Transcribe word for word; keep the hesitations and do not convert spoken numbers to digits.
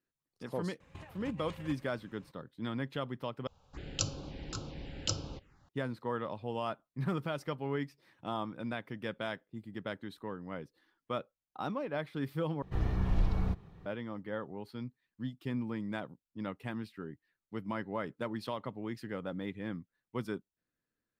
Yeah, for me, for me, both of these guys are good starts. You know, Nick Chubb, we talked about. He hasn't scored a whole lot, you know, the past couple of weeks, um, and that could get back. He could get back to his scoring ways. But I might actually feel more betting on Garrett Wilson rekindling that, you know, chemistry with Mike White that we saw a couple of weeks ago that made him. Was it